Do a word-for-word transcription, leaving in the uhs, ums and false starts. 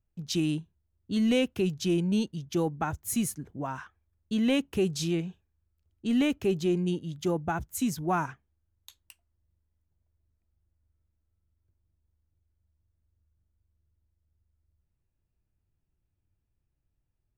Keje, ilé keje ní ìjọ Baptist wà. Ilé keje, ilé keje ní ìjọ Baptist wà.